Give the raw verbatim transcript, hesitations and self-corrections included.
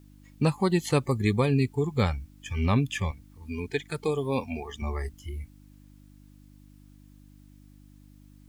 находится погребальный курган Чоннамчон, внутрь которого можно войти.